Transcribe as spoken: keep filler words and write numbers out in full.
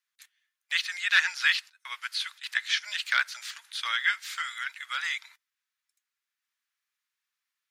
Nicht in jeder Hinsicht, aber bezüglich der Geschwindigkeit sind Flugzeuge Vögeln überlegen.